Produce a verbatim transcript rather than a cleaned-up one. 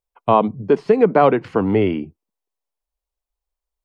Um, the thing about it for me